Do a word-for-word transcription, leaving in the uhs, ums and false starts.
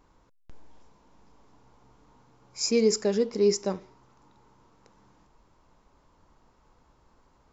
сири скажи триста